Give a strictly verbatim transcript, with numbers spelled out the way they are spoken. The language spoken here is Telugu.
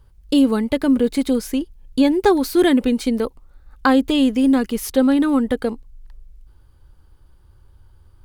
ఈ వంటకం రుచి చూసి ఎంత ఉస్సురనిపించిందో, అయితే ఇది నాకిష్టమైన వంటకం.